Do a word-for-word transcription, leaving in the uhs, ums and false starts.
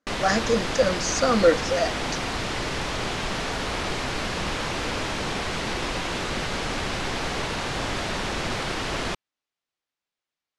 Blackington, Somerset.